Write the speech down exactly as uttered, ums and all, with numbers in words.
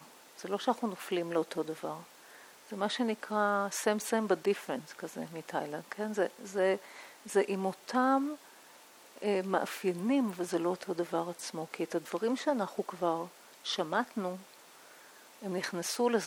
זה לא שאנחנו נופלים לאותו דבר. זה מה שנקרא same same but different כזה מתאילנד, כן? זה, זה, זה עם אותם אה, מאפיינים, וזה לא אותו דבר עצמו, כי את הדברים שאנחנו כבר שמעתנו, הם נכנסו